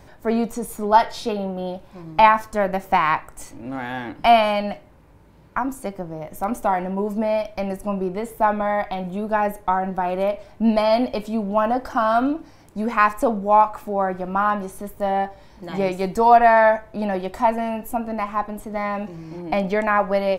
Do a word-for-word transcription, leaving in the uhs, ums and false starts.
for you to slut shame me mm-hmm. after the fact. Right. And I'm sick of it. So I'm starting a movement, and it's going to be this summer, and you guys are invited. Men, if you want to come, you have to walk for your mom, your sister, nice. your, your daughter, you know, your cousin, something that happened to them, mm-hmm. and you're not with it.